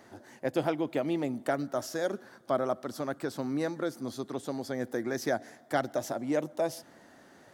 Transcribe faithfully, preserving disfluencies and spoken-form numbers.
Esto es algo que a mí me encanta hacer para las personas que son miembros. Nosotros somos en esta iglesia Cartas Abiertas.